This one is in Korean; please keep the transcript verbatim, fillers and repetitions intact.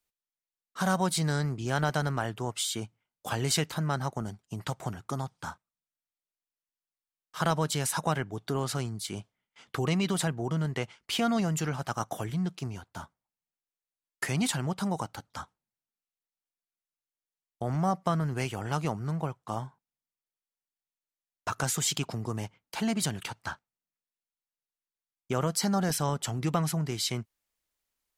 할아버지는 미안하다는 말도 없이 관리실 탓만 하고는 인터폰을 끊었다. 할아버지의 사과를 못 들어서인지 도레미도 잘 모르는데 피아노 연주를 하다가 걸린 느낌이었다. 괜히 잘못한 것 같았다. 엄마 아빠는 왜 연락이 없는 걸까? 바깥 소식이 궁금해 텔레비전을 켰다. 여러 채널에서 정규 방송 대신